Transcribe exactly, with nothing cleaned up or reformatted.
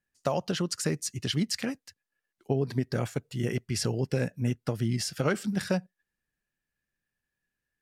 Datenschutzgesetz in der Schweiz geredet und wir dürfen die Episoden netterweise veröffentlichen.